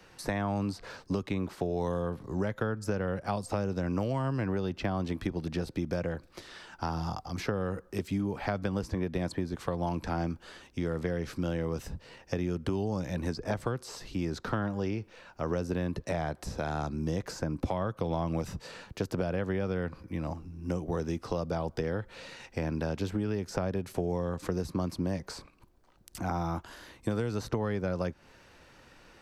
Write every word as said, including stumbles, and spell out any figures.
sounds, looking for records that are outside of their norm and really challenging people to just be better. Uh, I'm sure if you have been listening to dance music for a long time, you are very familiar with Eddie O'Doul and his efforts. He is currently a resident at uh, Mix and Park, along with just about every other, you know, noteworthy club out there, and uh, just really excited for, for this month's Mix. Uh, you know, there's a story that I like